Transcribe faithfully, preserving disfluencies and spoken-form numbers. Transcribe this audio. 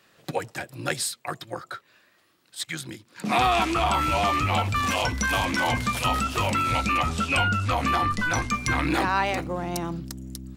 Boy, that nice artwork. Excuse me. Nom, nom, nom, nom, nom, nom, nom, nom, nom, nom, nom, nom, nom, nom, nom, nom. Diagram.